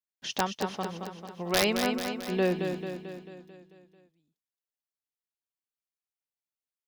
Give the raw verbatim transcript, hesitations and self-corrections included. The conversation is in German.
stammte von Raymond Loewy.